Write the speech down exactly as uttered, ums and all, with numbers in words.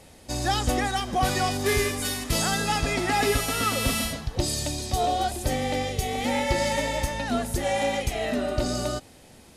Just get up on your feet and let me hear you move. Oh, say yeah, oh, say yeah, oh.